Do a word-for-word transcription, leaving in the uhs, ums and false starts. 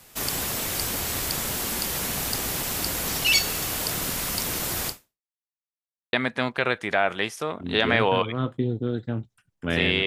Ya me tengo que retirar, ¿listo? Yo ya me voy. Rápido, todo el campo. Bueno. Sí.